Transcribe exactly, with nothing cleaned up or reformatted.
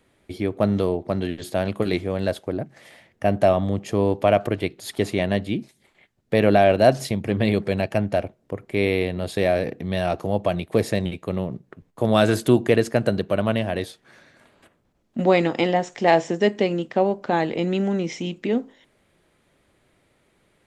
colegio, cuando, cuando yo estaba en el colegio o en la escuela, cantaba mucho para proyectos que hacían allí, pero la verdad siempre me dio pena cantar porque, no sé, a- me daba como pánico escénico, ¿no? ¿Cómo haces tú que eres cantante para manejar eso? Bueno, en las clases de técnica vocal en mi municipio,